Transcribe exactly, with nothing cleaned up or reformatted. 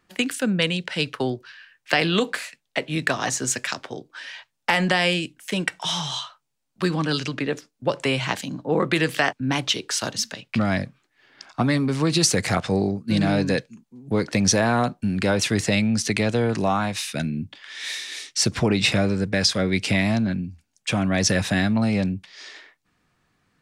I think for many people, they look at you guys as a couple and they think, oh, we want a little bit of what they're having or a bit of that magic, so to speak. Right. I mean, we're just a couple, you know, mm. that work things out and go through things together, life, and support each other the best way we can and try and raise our family. And